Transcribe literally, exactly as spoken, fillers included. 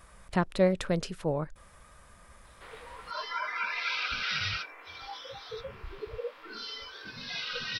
Chapter twenty-four.